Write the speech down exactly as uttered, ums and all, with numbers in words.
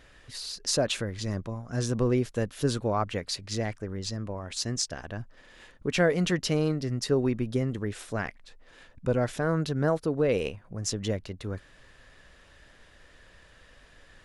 Such, for example, as the belief that physical objects exactly resemble our sense data, which are entertained until we begin to reflect, but are found to melt away when subjected to a